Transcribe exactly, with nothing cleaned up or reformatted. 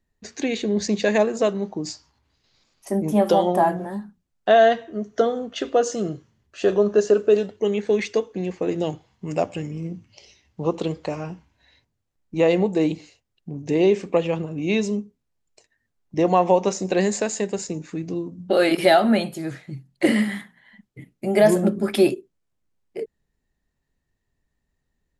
muito triste, eu não me sentia realizado no curso. Você não tinha então, vontade, né? É, então, tipo assim, chegou no terceiro período, pra mim foi o estopim. Eu falei, não, não dá pra mim, vou trancar. E aí mudei. Mudei, fui pra jornalismo, dei uma volta assim, trezentos e sessenta, assim, fui do, Foi, realmente, viu? Engraçado, do... porque